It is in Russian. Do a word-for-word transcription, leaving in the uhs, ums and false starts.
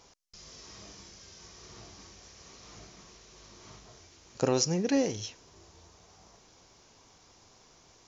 грозный грей